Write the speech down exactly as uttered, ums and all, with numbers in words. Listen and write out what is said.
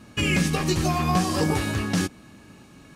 Exótico.